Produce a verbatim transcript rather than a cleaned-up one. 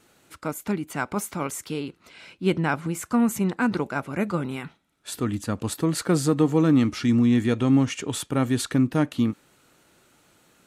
w Stolicy Apostolskiej. Jedna w Wisconsin, a druga w Oregonie. Stolica Apostolska z zadowoleniem przyjmuje wiadomość o sprawie z Kentucky.